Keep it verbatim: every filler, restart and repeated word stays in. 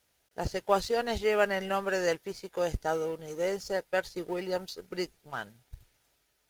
Las ecuaciones llevan el nombre del físico estadounidense Percy Williams Bridgman.